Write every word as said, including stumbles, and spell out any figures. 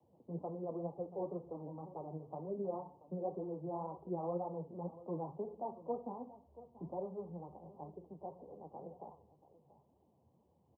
mi familia voy a hacer otros programas para mi familia, mira que yo ya aquí ahora me todas estas cosas, quitároslos de la cabeza, hay que quitarse de la cabeza.